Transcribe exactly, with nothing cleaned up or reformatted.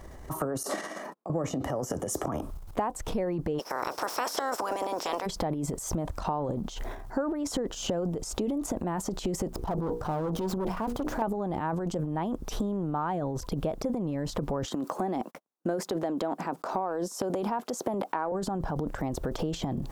offers abortion pills at this point. That's Carrie Baker, a professor of women and gender studies at Smith College. Her research showed that students at Massachusetts public colleges would have to travel an average of nineteen miles to get to the nearest abortion clinic. Most of them don't have cars, so they'd have to spend hours on public transportation.